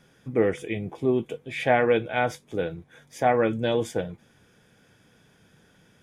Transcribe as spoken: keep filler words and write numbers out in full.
Members include Sharon Asplund, Sarah Nelson,